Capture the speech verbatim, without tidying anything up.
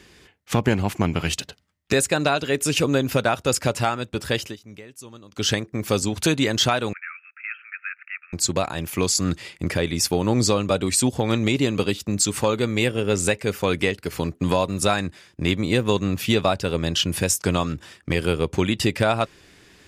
Fabian Hoffmann berichtet. Der Skandal dreht sich um den Verdacht, dass Katar mit beträchtlichen Geldsummen und Geschenken versuchte, die Entscheidung zu beeinflussen. In Kailis Wohnung sollen bei Durchsuchungen Medienberichten zufolge mehrere Säcke voll Geld gefunden worden sein. Neben ihr wurden vier weitere Menschen festgenommen. Mehrere Politiker hatten